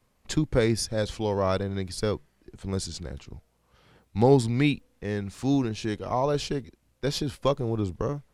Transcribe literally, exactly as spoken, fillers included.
toothpaste has fluoride in it except if unless it's natural. Most meat and food and shit, all that shit, that shit's fucking with us, bro.